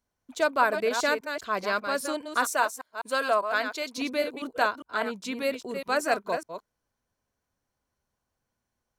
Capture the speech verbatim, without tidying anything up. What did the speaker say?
आमच्या बार्देशांत खाज्यांपासून आसा जो लोकांचे जिबेर उरता आनी जिबेर उरपासारको.